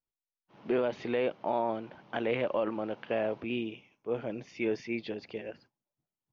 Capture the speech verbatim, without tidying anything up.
به وسیله آن علیه آلمان غربی بحران سیاسی ایجاد کرد.